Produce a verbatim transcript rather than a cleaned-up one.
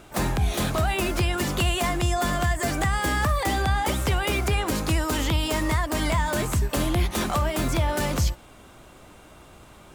Ой, девочки, я мило вас заждалась. Ой, девочки, уже я нагулялась. Или ой, девочки.